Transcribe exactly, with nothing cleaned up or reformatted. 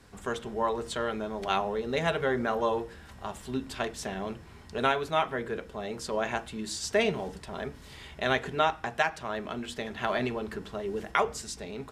first a Wurlitzer and then a Lowry, and they had a very mellow uh, flute-type sound. And I was not very good at playing, so I had to use sustain all the time. And I could not, at that time, understand how anyone could play without sustain.